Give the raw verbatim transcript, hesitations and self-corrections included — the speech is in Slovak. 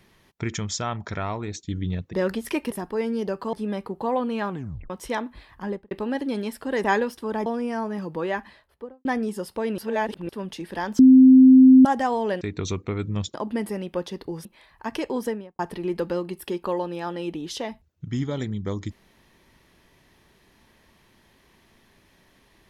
pričom sám král je s tým vyňatý. Belgické zapojenie do kolíme ku koloniálnym mociam, ale pre pomerne neskoré kráľovstvo koloniálneho boja v porovnaní so Spojeným kráľovstvom či Francúzskom vládalo len tejto zodpovednosť obmedzený počet území. Aké územie patrili do belgickej koloniálnej ríše? Bývalými Belgi